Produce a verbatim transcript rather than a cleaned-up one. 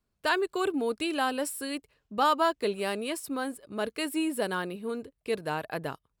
تٔمۍ کوٚر موتی لالَس سۭتۍ بابا کلیانی یَس منٛز مرکزی زنانہِ ہُنٛد کِردار ادا۔